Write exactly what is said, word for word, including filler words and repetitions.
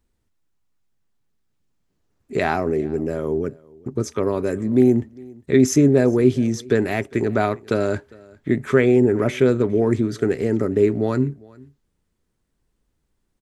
Yeah, I don't even know what what's going on with that. You mean, have you seen that way he's been acting about uh, Ukraine and Russia, the war he was going to end on day one?